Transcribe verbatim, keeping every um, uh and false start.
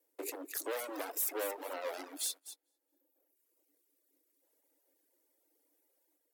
we can claim that throne in our lives.